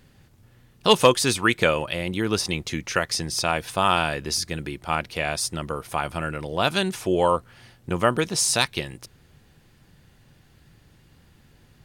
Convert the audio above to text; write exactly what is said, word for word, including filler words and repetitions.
Hello folks, this is Rico, and you're listening to Treks in Sci-Fi. This is going to be podcast number five hundred eleven for November the second.